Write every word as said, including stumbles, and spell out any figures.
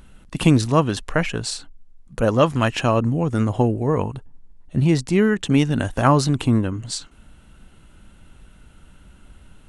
The king's love is precious, but I love my child more than the whole world, and he is dearer to me than a thousand kingdoms."